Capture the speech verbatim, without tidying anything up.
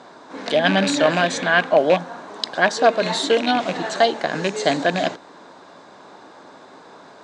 Germans sommer er snart over. Græshopperne synger, og de tre gamle tanterne er